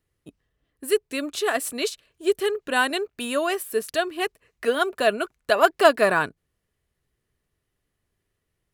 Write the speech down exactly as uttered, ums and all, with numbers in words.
ز تم چھ اسہ نش یتھین پرٛانین پی او ایس سسٹم ہیتھ کٲم کرنک توقع کران۔